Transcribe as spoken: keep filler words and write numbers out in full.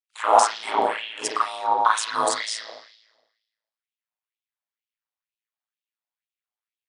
Cross-viewer is cryo osmosis.